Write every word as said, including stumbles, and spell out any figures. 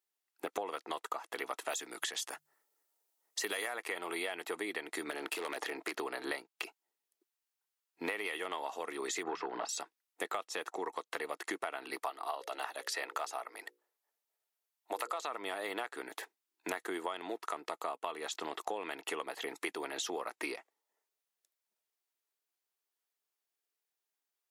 Ne polvet notkahtelivat väsymyksestä. Sillä jälkeen oli jäänyt jo viidenkymmenen kilometrin pituinen lenkki. Neljä jonoa horjui sivusuunnassa. Ne katseet kurkottelivat kypärän lipan alta nähdäkseen kasarmin. Mutta kasarmia ei näkynyt. Näkyi vain mutkan takaa paljastunut kolmen kilometrin pituinen suora tie.